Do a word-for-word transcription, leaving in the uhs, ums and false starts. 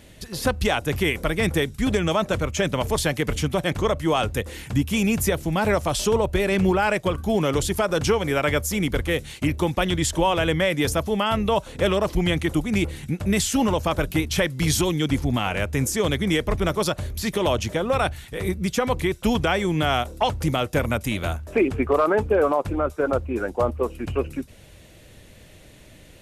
Sappiate che praticamente più del novanta per cento, ma forse anche percentuali ancora più alte, di chi inizia a fumare lo fa solo per emulare qualcuno, e lo si fa da giovani, da ragazzini, perché il compagno di scuola alle medie sta fumando e allora fumi anche tu. Quindi n- nessuno lo fa perché c'è bisogno di fumare, attenzione, quindi è proprio una cosa psicologica. Allora eh, diciamo che tu dai una ottima alternativa. Sì, sicuramente è un'ottima alternativa, in quanto si sostituisce